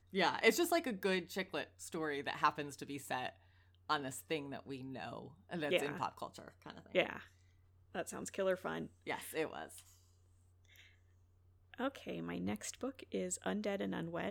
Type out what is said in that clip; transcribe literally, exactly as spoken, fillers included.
Yeah, it's just like a good chick lit story that happens to be set on this thing that we know and that's yeah. in pop culture kind of thing. Yeah, that sounds killer fun. Yes, it was. Okay, my next book is Undead and Unwed